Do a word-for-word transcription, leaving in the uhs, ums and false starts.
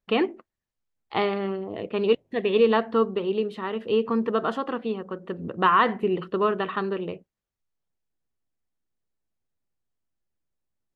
كان آه كان يقول لي بيعي لي لابتوب، بيعي لي مش عارف ايه، كنت ببقى شاطره فيها، كنت ب- بعدي الاختبار ده الحمد لله.